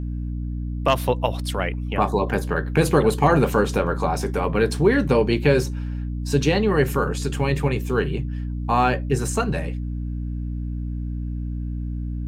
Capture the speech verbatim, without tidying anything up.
Buffalo. Oh, that's right. Yeah. Buffalo, Pittsburgh. Pittsburgh was part of the first ever Classic, though. But it's weird, though, because so January first of twenty twenty-three uh, is a Sunday.